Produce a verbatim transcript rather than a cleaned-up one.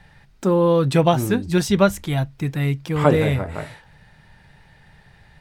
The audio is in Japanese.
と女バス、うん、女子バスケやってた影響で、はいはいはいはい、